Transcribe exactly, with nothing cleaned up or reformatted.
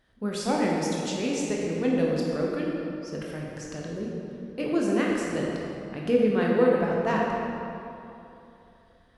"We're sorry, Mister Chase, that your window was broken," said Frank steadily. "It was an accident. I give you my word about that."